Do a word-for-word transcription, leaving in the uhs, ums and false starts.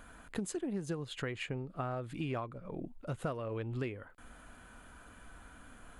Consider his illustration of Iago, Othello, and Lear.